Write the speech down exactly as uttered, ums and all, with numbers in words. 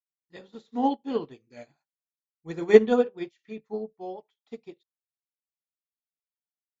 There was a small building there, with a window at which people bought tickets.